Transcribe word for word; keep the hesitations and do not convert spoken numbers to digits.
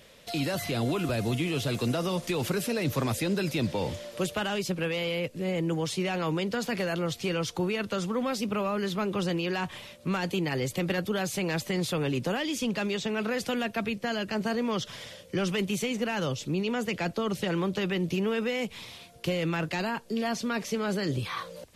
Idacia Huelva y Bollullos al Condado te ofrece la información del tiempo. Pues para hoy se prevé eh, nubosidad en aumento hasta quedar los cielos cubiertos, brumas y probables bancos de niebla matinales. Temperaturas en ascenso en el litoral y sin cambios en el resto. En la capital alcanzaremos los veintiséis grados, mínimas de catorce, Almonte veintinueve, que marcará las máximas del día.